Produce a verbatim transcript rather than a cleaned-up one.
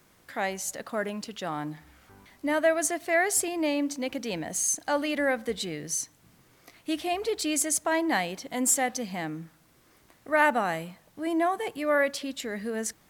Christ according to John. Now there was a Pharisee named Nicodemus, a leader of the Jews. He came to Jesus by night and said to him, "Rabbi, we know that you are a teacher who has